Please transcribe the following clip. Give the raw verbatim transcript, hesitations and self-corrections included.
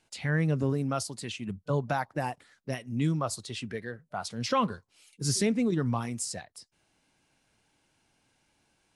tearing of the lean muscle tissue to build back that, that new muscle tissue bigger, faster, and stronger. It's the same thing with your mindset.